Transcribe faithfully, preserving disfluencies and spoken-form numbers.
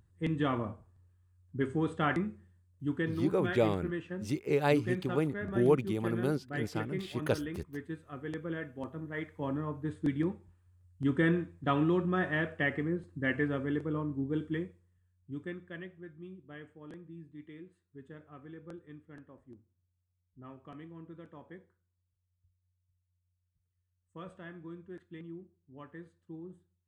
in Java. Before starting, you can Yí note gau my jaan information. زِ اے آئی You can ہیٚکہِ وۄنۍ subscribe my بورڈ YouTube گیمن channel منٛز by اِنسانن clicking on the شِکست link دِتھ. which is available at bottom right corner of this video. You can download my app TechEmiz that is available on Google Play. You can connect with me by following these details which are available in front of you. Now coming on to the topic. First I am going to explain you what is throws